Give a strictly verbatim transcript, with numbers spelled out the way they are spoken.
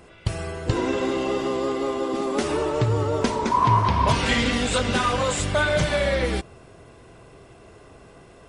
Monkeys in outer space.